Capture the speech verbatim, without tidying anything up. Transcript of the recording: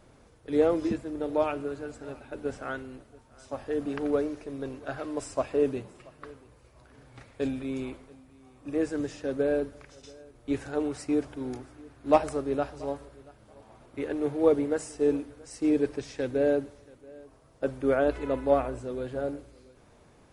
اليوم بإذن من الله عز وجل سنتحدث عن صحابي هو يمكن من أهم الصحابة اللي لازم الشباب يفهموا سيرته لحظة بلحظة، لأنه هو بيمثل سيرة الشباب الدعاة إلى الله عز وجل